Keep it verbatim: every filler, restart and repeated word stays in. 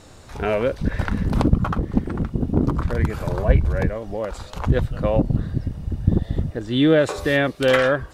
out of it. Try to get the light right. Oh boy, it's difficult. Has a U S stamp there.